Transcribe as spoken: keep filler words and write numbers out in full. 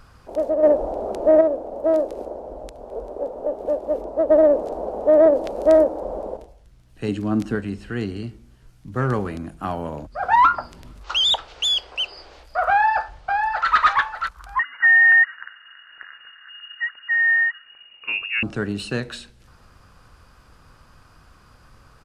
Page one thirty-three, burrowing owl. one thirty-six,